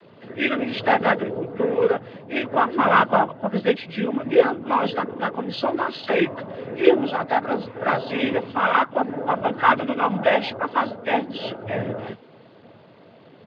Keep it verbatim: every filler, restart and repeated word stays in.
Ele esteve na agricultura e para falar agora com o presidente Dilma, mesmo nós da, da comissão da SEICA, íamos até Brasília falar com a, com a bancada do Nordeste para fazer testes. É,